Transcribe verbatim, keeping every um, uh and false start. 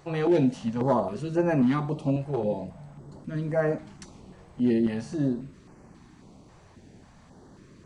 没问题的话，说真的，你要不通过，那应该也也是。